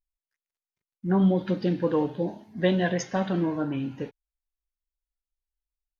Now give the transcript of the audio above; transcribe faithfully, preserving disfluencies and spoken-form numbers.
Non molto tempo dopo venne arrestato nuovamente.